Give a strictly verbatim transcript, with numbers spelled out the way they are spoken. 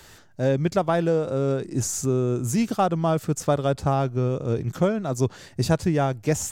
Äh, mittlerweile äh, ist äh, sie gerade mal für zwei, drei Tage äh, in Köln. Also ich hatte ja gestern